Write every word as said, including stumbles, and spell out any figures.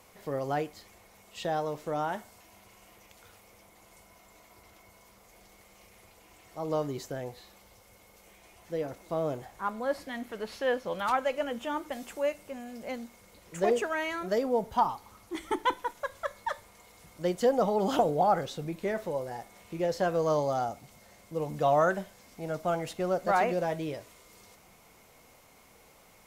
for a light, shallow fry. I love these things. They are fun. I'm listening for the sizzle. Now, are they going to jump and twick and, and twitch they, around? They will pop. They tend to hold a lot of water, so be careful of that. If you guys have a little uh, little guard, you know, put on your skillet, that's right. A good idea.